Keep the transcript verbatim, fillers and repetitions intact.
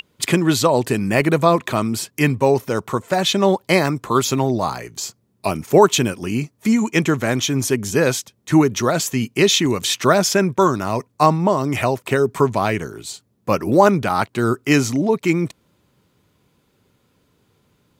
can result in negative outcomes in both their professional and personal lives. Unfortunately, few interventions exist to address the issue of stress and burnout among healthcare providers. But one doctor is looking